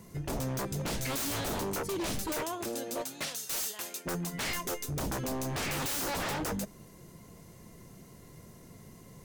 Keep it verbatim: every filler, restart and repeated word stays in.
C'est l'histoire de Bonnie and Clyde.